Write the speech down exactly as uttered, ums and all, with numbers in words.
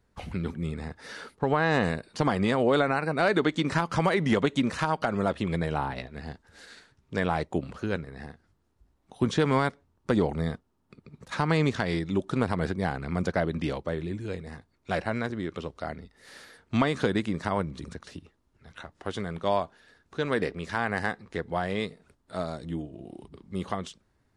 ยุคนี้นะฮะเพราะว่าสมัยนี้โอ้ยแล้วนัดกันเอ้ยเดี๋ยวไปกินข้าวคำว่าไอ้เดี๋ยวไปกินข้าวกันเวลาพิมพ์กันในไลน์นะฮะในไลน์กลุ่มเพื่อนเนี่ยนะฮะคุณเชื่อไหมว่าประโยคเนี่ยถ้าไม่มีใครลุกขึ้นมาทำอะไรสักอย่างนะมันจะกลายเป็นเดี่ยวไปเรื่อยๆนะฮะหลายท่านน่าจะมีประสบการณ์นี้ไม่เคยได้กินข้าวกันจริงๆสักทีนะครับเพราะฉะนั้นก็เพื่อนวัยเด็กมีค่านะฮะเก็บไว้เอ่ออยู่มีความ